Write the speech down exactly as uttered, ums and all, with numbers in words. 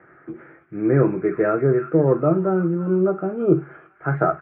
目を向けてあげると、だんだん自分の中に他者